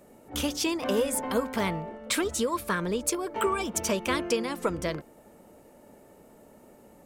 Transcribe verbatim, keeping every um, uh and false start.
Kitchen is open. Treat your family to a great takeout dinner from Dun.